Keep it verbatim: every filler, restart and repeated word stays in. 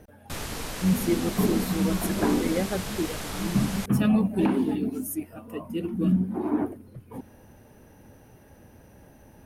inzibutso zubatse kure y'ahatuye abantu cyangwa kure y'ubuyobozi hatagerwa